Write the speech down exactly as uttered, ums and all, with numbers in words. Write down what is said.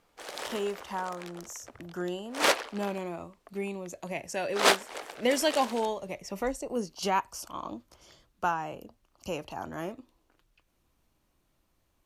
Cave Town's green. No, no, no. Green was, okay, so it was, there's like a whole, okay, so first it was Jack's Song by Cave Town, right?